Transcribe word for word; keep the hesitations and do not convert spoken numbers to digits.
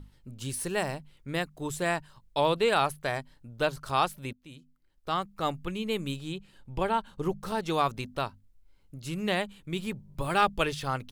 जिसलै में कुसै औह्दे आस्तै दरखास्त दित्ती तां कंपनी ने मिगी बड़ा रुक्खा जवाब दित्ता जि'न्नै मिगी बड़ा परेशान कीता।